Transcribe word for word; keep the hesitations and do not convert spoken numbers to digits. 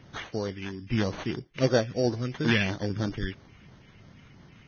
for the D L C. Okay, Old Hunters? Yeah, Old Hunters.